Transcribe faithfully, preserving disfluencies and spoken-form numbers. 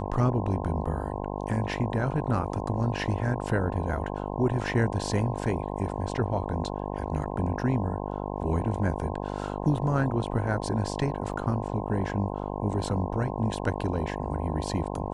probably been burned, and she doubted not that the ones she had ferreted out would have shared the same fate if Mister Hawkins had not been a dreamer, void of method, whose mind was perhaps in a state of conflagration over some bright new speculation when he received them.